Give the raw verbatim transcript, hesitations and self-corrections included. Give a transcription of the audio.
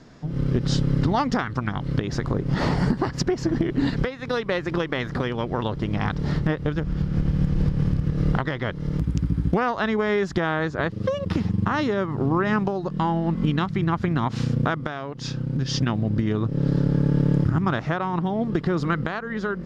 It's a long time from now, basically. That's basically, basically, basically, basically what we're looking at. Okay, good. Well, anyways, guys, I think I have rambled on enough, enough, enough about the snowmobile. I'm gonna head on home because my batteries are